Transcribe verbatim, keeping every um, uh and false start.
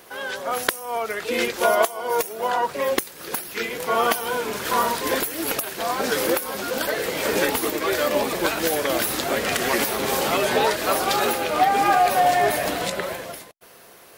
I'm gonna keep on walking, keep on walking.